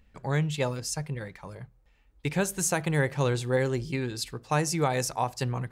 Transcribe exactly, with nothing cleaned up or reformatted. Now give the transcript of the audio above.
orange-yellow secondary color. Because the secondary color is rarely used, Replies U I is often monochrome.